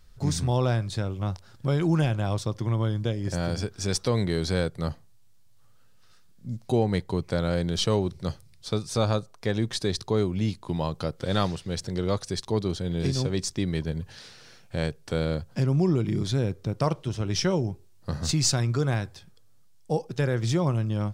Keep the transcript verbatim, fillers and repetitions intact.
kus mm-hmm. ma olen seal, noh, ma olin unenäos, vaata, kuna ma olin täiesti. Sest ongi ju see, et noh, koomikutena enne show'd, noh, sa saad kell üksteist koju liikuma hakata, enamus meest on kell kaksteist kodus, enne siis no, sa veits timmid. Et, ei no mul oli ju see, et Tartus oli show, aha. siis sain kõned, o, televisioon on ju,